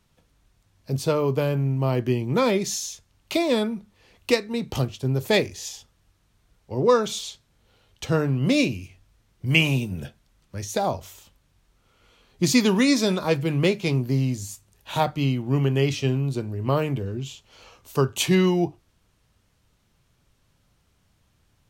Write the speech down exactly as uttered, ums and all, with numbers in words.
And so then my being nice can get me punched in the face. Or worse, turn me mean myself. You see, the reason I've been making these happy ruminations and reminders for two